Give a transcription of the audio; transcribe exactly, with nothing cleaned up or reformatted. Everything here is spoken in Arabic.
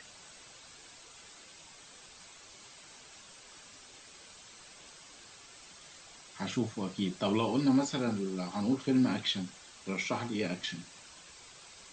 هشوفه اكيد. طب لو قلنا مثلا هنقول فيلم اكشن، رشح لي ايه اكشن؟